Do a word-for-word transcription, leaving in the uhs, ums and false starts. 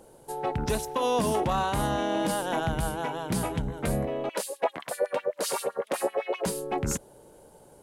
just for a while.